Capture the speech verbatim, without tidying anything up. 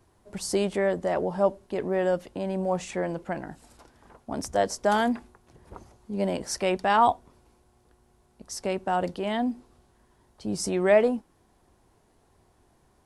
procedure that will help get rid of any moisture in the printer. Once that's done, you're going to escape out, escape out again till you see ready.